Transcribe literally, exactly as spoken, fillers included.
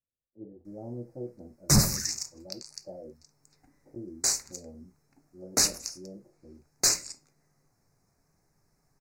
It is the only treatment available for late-stage T form liver entry.